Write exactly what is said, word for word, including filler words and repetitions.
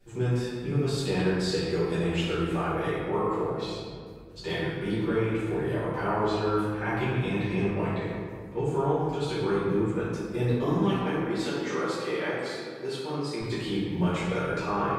Movement, you have a standard Seiko N H thirty-five A workhorse. Standard B grade, forty hour power reserve, hacking and hand winding. Overall, just a great movement. And unlike my recent Jurassic K X, this one seems to keep much better time.